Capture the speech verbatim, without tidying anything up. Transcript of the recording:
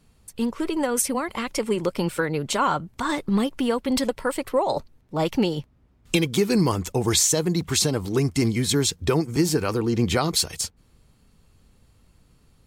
including those who aren't actively looking for a new job, but might be open to the perfect role, like me. In a given month, over seventy percent of LinkedIn users don't visit other leading job sites.